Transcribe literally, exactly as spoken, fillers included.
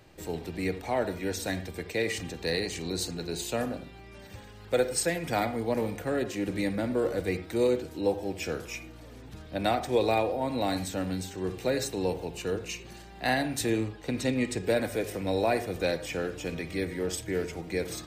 to be a part of your sanctification today as you listen to this sermon. But at the same time, we want to encourage you to be a member of a good local church and not to allow online sermons to replace the local church, and to continue to benefit from the life of that church and to give your spiritual gifts